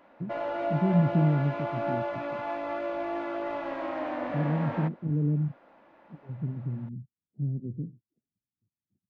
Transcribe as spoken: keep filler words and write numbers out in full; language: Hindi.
जो मशीन लर्निंग को कंट्रोल करता है और मशीन एल एल एम जैसे मशीन है। यहाँ देखिए